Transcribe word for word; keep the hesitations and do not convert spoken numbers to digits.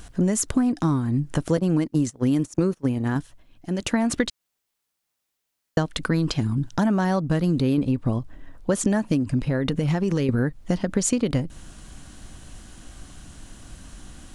From this point on, the flitting went easily and smoothly enough, and the transportation itself to Greentown on a mild budding day in April was nothing compared to the heavy labor that had preceded it.